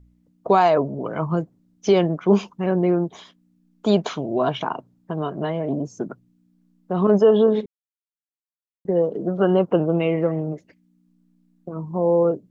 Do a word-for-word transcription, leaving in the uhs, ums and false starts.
怪物，然后建筑，还有那个地图啊啥的，还蛮蛮有意思的。然后就是对日本那本子没扔，然后